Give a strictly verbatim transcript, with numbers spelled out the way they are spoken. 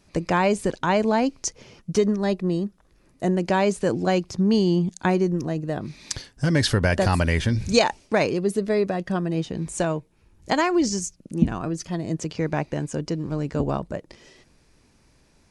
The guys that I liked didn't like me. And the guys that liked me, I didn't like them. That makes for a bad That's, combination. Yeah, right. It was a very bad combination. So, and I was just, you know, I was kind of insecure back then, so it didn't really go well. But